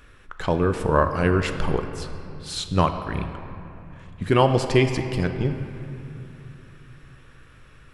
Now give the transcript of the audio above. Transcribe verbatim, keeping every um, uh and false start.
Color for our Irish poets. Snot green. You can almost taste it, can't you?